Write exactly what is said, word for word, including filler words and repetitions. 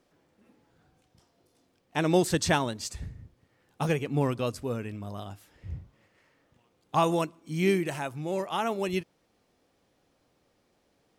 And I'm also challenged. I've got to get more of God's word in my life. I want you to have more. I don't want you to